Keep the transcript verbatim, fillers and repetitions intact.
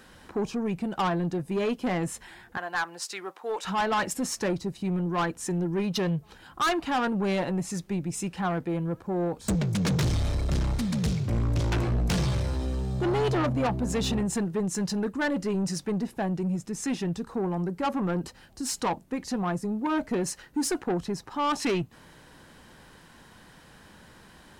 Puerto Rican island of Vieques, and an Amnesty report highlights the state of human rights in the region. I'm Karen Weir and this is B B C Caribbean Report. The leader of the opposition in Saint Vincent and the Grenadines has been defending his decision to call on the government to stop victimising workers who support his party.